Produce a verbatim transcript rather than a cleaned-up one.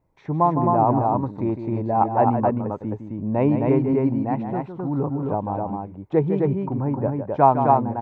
ꯁꯨꯃꯥꯡ ꯂꯤꯂꯥ ꯑꯃꯁꯨꯡ ꯁ꯭ꯇꯦꯖ ꯂꯤꯂꯥ ꯑꯅꯤꯃꯛ ꯑꯁꯤ ꯅꯩ ꯗꯦꯜꯂꯤꯒꯤ ꯅꯦꯁꯅꯦꯜ ꯁ꯭ꯀꯨꯜ ꯑꯣꯐ ꯗ꯭ꯔꯥꯃꯥꯒꯤ ꯆꯍꯤꯒꯤ ꯀꯨꯝꯍꯩꯗ ꯆꯥꯡ ꯅꯥꯏꯅ